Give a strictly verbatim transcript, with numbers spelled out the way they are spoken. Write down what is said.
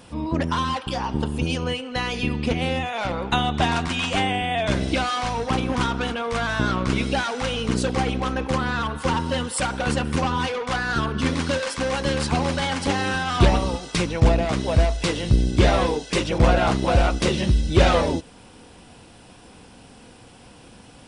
I got the feeling that you care about the air. Yo, why you hopping around? You got wings, so why you on the ground? Flap them suckers and fly around. You could explore this whole damn town. Yo, pigeon, what up, what up, pigeon? Yo, pigeon, what up, what up, pigeon? Yo.